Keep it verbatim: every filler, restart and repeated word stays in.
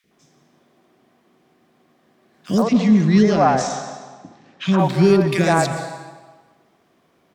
I don't think you realize how good God's